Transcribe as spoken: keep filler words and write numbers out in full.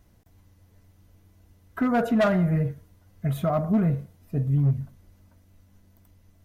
Que va-t-il arriver? Elle sera brûlée, cette vigne.